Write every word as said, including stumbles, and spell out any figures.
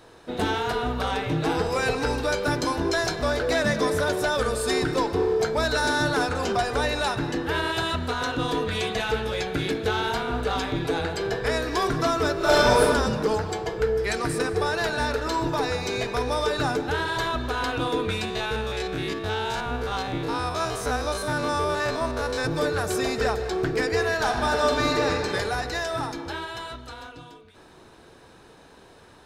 Todo el mundo está contento y quiere gozar sabrosito. Vuela la rumba y baila. La palomilla lo invita a bailar. El mundo lo está gozando, que no se pare la rumba y vamos a bailar. La palomilla lo invita a bailar. Avanza, gózalo, móntate tú en la silla, que viene la palomilla y te la lleva.